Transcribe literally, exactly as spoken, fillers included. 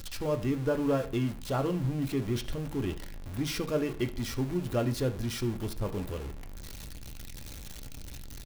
ছোঁয়া দেবদারুরা এই চারণভূমিকে বেষ্টন করে গ্রীষ্মকালে একটি সবুজ গালিচার দৃশ্য উপস্থাপন করে।